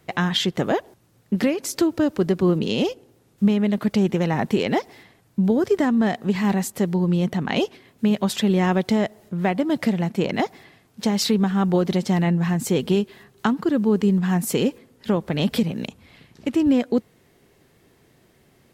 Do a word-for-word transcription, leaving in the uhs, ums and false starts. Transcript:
ආශ්‍රිතව ග්‍රේට් ස්තූප පුද භූමියේ මේ වෙනකොට ඉදි වෙලා තියෙන බෝධිධම්ම විහාරස්ථ භූමිය තමයි මේ ඕස්ට්‍රේලියාවට වැඩම කරලා තියෙන ජයශ්‍රී මහා බෝධිරජාණන් වහන්සේගේ අංකුර බෝධීන් වහන්සේ රෝපණය කෙරෙන්නේ. ඉතින් මේ